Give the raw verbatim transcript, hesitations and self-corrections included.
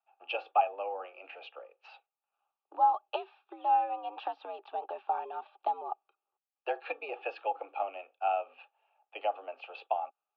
just by lowering interest rates. Well, if lowering interest rates won't go far enough, then what? There could be a fiscal component of the government's response.